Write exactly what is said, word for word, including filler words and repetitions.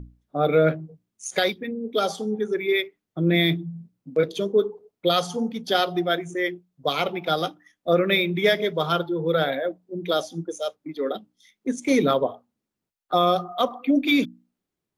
और Skype in classroom के जरिए हमने बच्चों को क्लासरूम की चार दीवारी से बाहर निकाला और उन्हें इंडिया के बाहर जो हो रहा है उन क्लासरूम के साथ भी जोड़ा। इसके अलावा अब क्योंकि